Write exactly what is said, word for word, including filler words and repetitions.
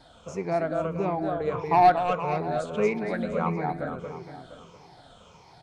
பசிக்காரங்க வந்து அவங்களுடைய heart strain பண்ணிக்காம இருக்காங்க.